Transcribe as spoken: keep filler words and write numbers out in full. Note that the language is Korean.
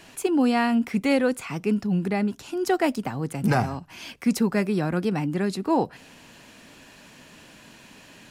집 모양 그대로 작은 동그라미 캔 조각이 나오잖아요. 네. 그 조각을 여러 개 만들어주고